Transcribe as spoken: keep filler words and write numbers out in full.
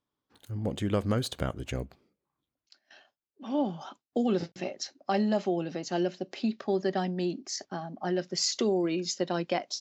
And what do you love most about the job? Oh, all of it. I love all of it. I love the people that I meet. Um, I love the stories that I get